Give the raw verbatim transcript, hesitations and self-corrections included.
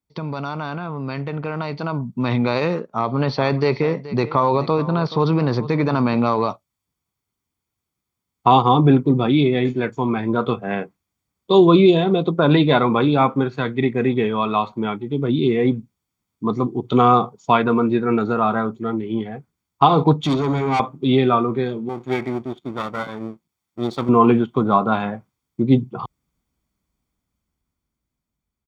System बनाना है ना, maintain करना इतना महंगा है। आपने शायद देखे देखा होगा, तो इतना सोच भी नहीं सकते कितना महंगा होगा। हाँ हाँ बिल्कुल भाई, एआई प्लेटफॉर्म महंगा तो है। तो वही है, मैं तो पहले ही कह रहा हूँ भाई, आप मेरे से एग्री कर ही गए हो लास्ट में आके कि भाई एआई मतलब उतना फायदेमंद जितना नजर आ रहा है उतना नहीं है। हाँ कुछ चीजों में आप ये ला लो कि वो क्रिएटिविटी उसकी ज्यादा है, ये सब नॉलेज उसको ज्यादा है, क्योंकि